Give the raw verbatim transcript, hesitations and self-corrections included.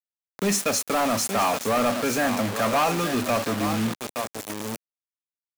Questa strana statua rappresenta un cavallo dotato di un